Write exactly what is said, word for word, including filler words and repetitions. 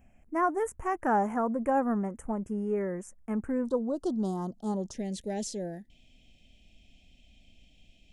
Now this Pekah held the government twenty years, and proved a wicked man and a transgressor.